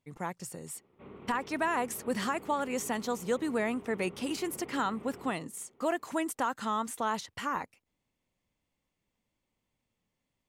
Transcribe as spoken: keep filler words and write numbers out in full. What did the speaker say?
practices. Pack your bags with high-quality essentials you'll be wearing for vacations to come with Quince. Go to quince dot com slash pack